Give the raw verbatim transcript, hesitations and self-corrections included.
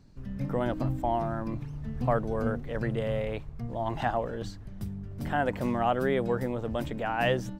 Growing up on a farm, hard work every day, long hours, kind of the camaraderie of working with a bunch of guys.